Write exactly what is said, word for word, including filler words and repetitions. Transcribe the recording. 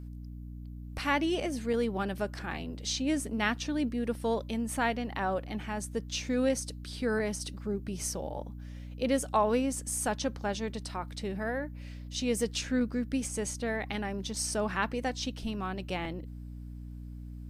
Patty is really one of a kind. She is naturally beautiful inside and out and has the truest, purest groupie soul. It is always such a pleasure to talk to her. She is a true groupie sister, and I'm just so happy that she came on again.